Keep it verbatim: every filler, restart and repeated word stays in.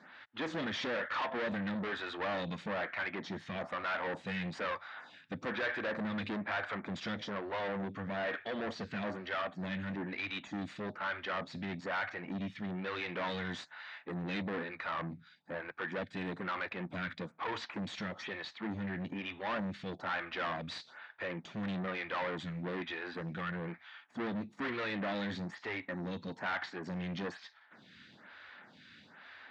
Just want to share a couple other numbers as well before I kind of get your thoughts on that whole thing. So the projected economic impact from construction alone will provide almost one thousand jobs, nine hundred eighty-two full-time jobs to be exact, and eighty-three million dollars in labor income. And the projected economic impact of post-construction is three hundred eighty-one full-time jobs, paying twenty million dollars in wages and garnering three million dollars in state and local taxes. I mean, just